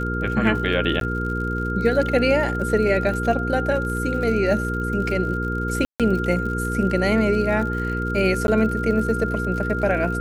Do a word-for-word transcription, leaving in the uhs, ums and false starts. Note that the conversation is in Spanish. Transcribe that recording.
Es Ajá. algo que yo haría. Yo lo que haría sería gastar plata sin medidas, sin que sin límite, sin que nadie me diga eh, solamente tienes este porcentaje para gastar.